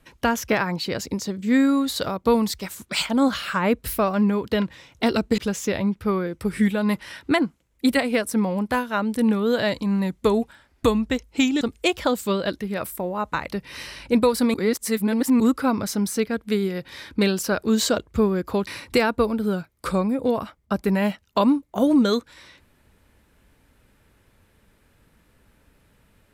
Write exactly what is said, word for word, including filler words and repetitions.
Der skal arrangeres interviews, og bogen skal have noget hype for at nå den allerbedste placering på, på hylderne. Men i dag her til morgen, der ramte noget af en bogbombe hele, som ikke havde fået alt det her forarbejde. En bog, som ikke udkom, og som sikkert vil melde sig udsolgt på kort. Det er bogen, der hedder Kongeord, og den er om og med